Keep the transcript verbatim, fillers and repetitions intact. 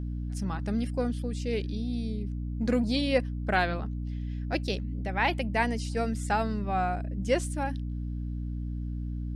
с матом ни в коем случае и другие правила. Окей, давай тогда начнем с самого детства.